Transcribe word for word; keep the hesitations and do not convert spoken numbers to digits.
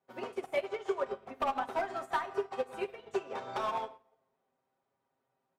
vinte e seis de julho. Informações no site Recife em Dia.